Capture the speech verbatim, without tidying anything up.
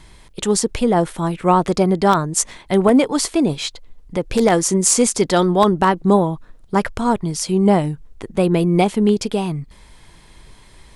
It was a pillow fight rather than a dance, and when it was finished, the pillows insisted on one bag more, like partners who know that they may never meet again.